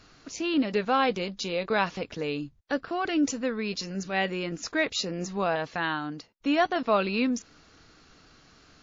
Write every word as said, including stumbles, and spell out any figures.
are divided geographically, according to the regions where the inscriptions were found. The other volumes